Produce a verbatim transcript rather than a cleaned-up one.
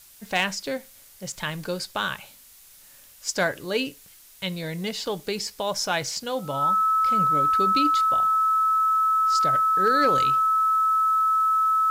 faster as time goes by. Start late and your initial baseball-sized snowball can grow to a beach ball. Start early